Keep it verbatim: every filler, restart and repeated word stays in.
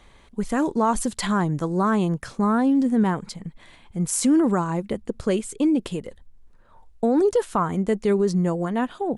Without loss of time, the lion climbed the mountain and soon arrived at the place indicated, only to find that there was no one at home.